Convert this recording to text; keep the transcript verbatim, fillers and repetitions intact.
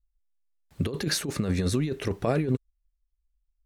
Do tych słów nawiązuje Troparion,